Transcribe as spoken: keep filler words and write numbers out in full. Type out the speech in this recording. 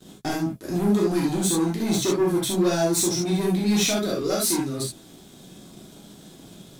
Um, and the one good way to do so, please jump over to uh, social media and give me a shout out. I love seeing those.